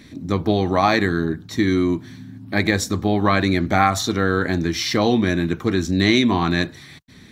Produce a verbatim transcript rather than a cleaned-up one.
the bull rider to, I guess, the bull riding ambassador and the showman, and to put his name on it.